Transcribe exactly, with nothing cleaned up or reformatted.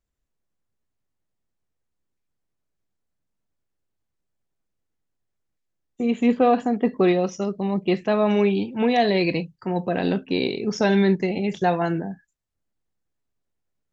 Sí, sí, fue bastante curioso, como que estaba muy, muy alegre, como para lo que usualmente es la banda.